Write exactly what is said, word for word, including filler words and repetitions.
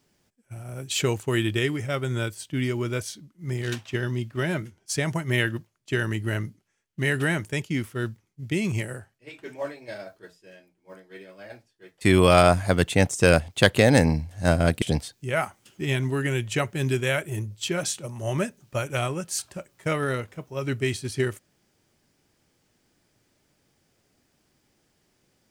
uh, show for you today. We have in the studio with us Mayor Jeremy Grimm, Sandpoint Mayor Jeremy Grimm. Mayor Grimm, thank you for being here. Hey, good morning, uh, Chris, and good morning, Radio Land. It's great to uh, have a chance to check in and uh, get questions. Yeah, and we're going to jump into that in just a moment, but uh, let's t- cover a couple other bases here.